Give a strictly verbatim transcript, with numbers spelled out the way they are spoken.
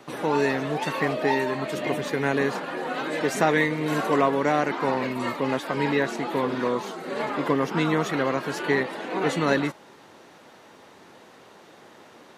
De mucha gente, de muchos profesionales que saben colaborar con, con las familias y con los y con los niños, y la verdad es que es una delicia.